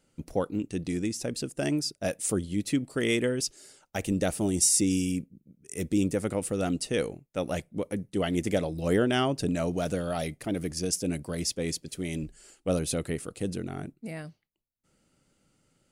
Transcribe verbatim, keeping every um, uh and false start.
important to do these types of things. Uh, for YouTube creators, I can definitely see it being difficult for them too. That like, do I need to get a lawyer now to know whether I kind of exist in a gray space between whether it's okay for kids or not? Yeah.